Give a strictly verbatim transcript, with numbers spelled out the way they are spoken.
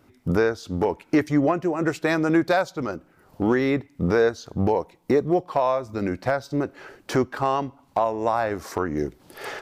this book. If you want to understand the New Testament, read this book. It will cause the New Testament to come alive for you.